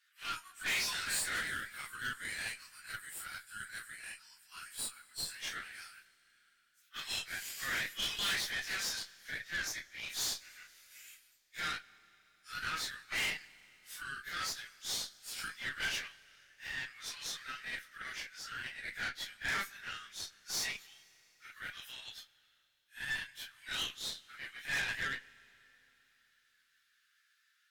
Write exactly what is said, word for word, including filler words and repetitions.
Face it, I hear and covered every angle and every factor and every angle of life, so I would say sure I got it. I'm open. Alright, well, nice, fantastic, fantastic piece. Got an Oscar win for costumes for the original, and was also nominated for production design, and it got two BAFTA noms, the sequel, The Grindelwald, and who knows? I mean, we've had every